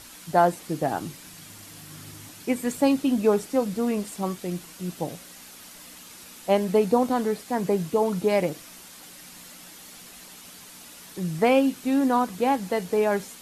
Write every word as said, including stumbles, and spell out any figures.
does to them. It's the same thing. You're still doing something to people. And they don't understand. They don't get it. They do not get that they are